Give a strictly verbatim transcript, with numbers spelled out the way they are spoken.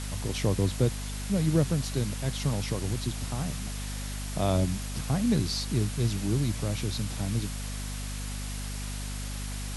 uncle struggles, but you know, you referenced an external struggle, which is time. Um, time is, is is really precious, and time is